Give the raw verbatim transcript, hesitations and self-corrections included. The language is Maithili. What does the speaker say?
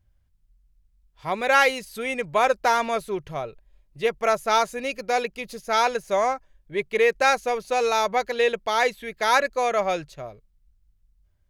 हमरा ई सूनि बड़ तामस उठल जे प्रशासनिक दल किछु सालसँ विक्रेतासभसँ लाभक लेल पाइ स्वीकार कऽ रहल छल।